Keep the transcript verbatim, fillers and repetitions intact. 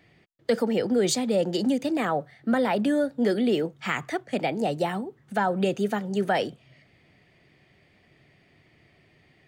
Tôi không hiểu người ra đề nghĩ như thế nào mà lại đưa ngữ liệu hạ thấp hình ảnh nhà giáo vào đề thi văn như vậy.